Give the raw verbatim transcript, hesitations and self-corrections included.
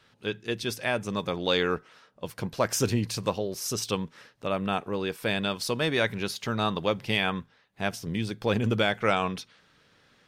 It it just adds another layer of complexity to the whole system that I'm not really a fan of. So maybe I can just turn on the webcam, have some music playing in the background,